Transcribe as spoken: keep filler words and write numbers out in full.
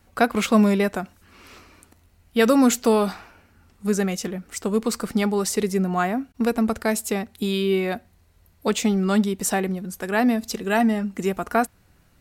Как прошло мое лето? Я думаю, что вы заметили, что выпусков не было с середины мая в этом подкасте, и очень многие писали мне в Инстаграме, в Телеграме, где подкаст.